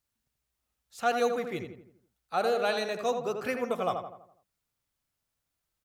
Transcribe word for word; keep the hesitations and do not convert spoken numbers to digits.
सारियाव फैफिन आरो रायलायनायखौ गोख्रै बन्द खालाम।